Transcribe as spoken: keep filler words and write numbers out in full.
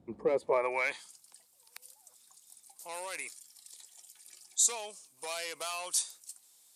Impressed, by the way. Alrighty. So, by about